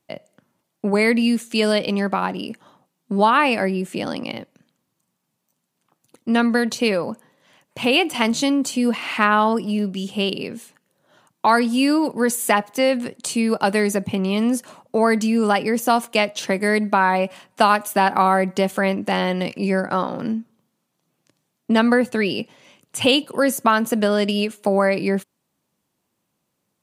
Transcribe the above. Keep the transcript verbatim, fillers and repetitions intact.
it? Where do you feel it in your body? Why are you feeling it? Number two, pay attention to how you behave. Are you receptive to others' opinions, or do you let yourself get triggered by thoughts that are different than your own? Number three, take responsibility for your